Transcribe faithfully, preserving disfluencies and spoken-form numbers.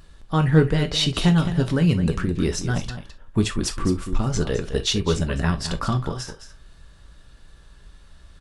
On her bed she cannot have lain the previous night, which was proof positive that she was an announced accomplice.